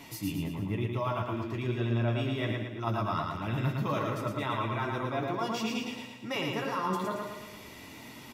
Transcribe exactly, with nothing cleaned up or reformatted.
Sì, e con diritto a Napoliterio delle Meraviglie là davanti, l'allenatore, lo sappiamo, il grande Roberto Mancini, mentre l'Austria